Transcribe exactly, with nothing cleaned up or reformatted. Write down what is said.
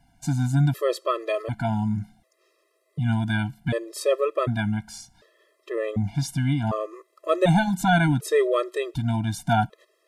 This isn't the first pandemic. Um, you know, there have been several pandemics during history. Um, on the health side, I would say one thing to notice that